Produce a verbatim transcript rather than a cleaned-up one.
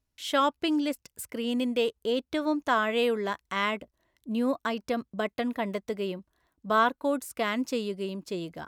Shopping list സ്ക്രീനിന്റെ ഏറ്റവും താഴെയുള്ള add new item button കണ്ടെത്തുകയും ബാർകോഡ് സ്കാൻ ചെയ്യുകയും ചെയ്യുക.